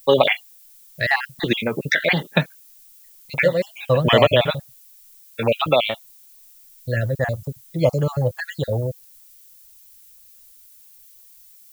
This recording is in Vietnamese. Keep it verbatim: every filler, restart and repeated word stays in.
tôi bạn vậy à, cái gì nó cũng cãi mày vấn đề đó mày vấn đề là bây giờ bây giờ tôi đưa một cái ví dụ